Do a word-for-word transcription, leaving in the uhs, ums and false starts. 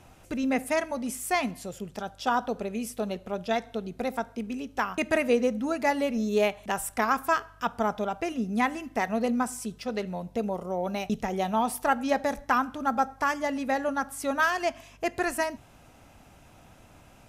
Esprime fermo dissenso sul tracciato previsto nel progetto di prefattibilità che prevede due gallerie da Scafa a Prato La Peligna all'interno del massiccio del Monte Morrone. Italia Nostra avvia pertanto una battaglia a livello nazionale e presenta